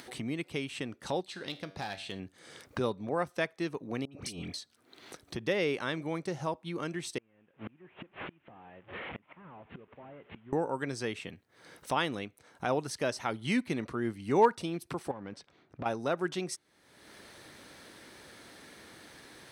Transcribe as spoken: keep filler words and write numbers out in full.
communication, culture, and compassion build more effective winning teams. Today, I'm going to help you understand Leadership C five and how to apply it to your organization. Finally, I will discuss how you can improve your team's performance by leveraging